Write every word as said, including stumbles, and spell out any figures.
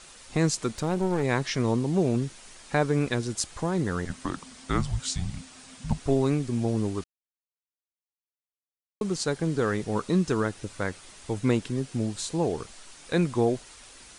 hence the tidal reaction on the moon having as its primary effect, as we've seen, the pulling the monolith. The secondary or indirect effect of making it move slower and go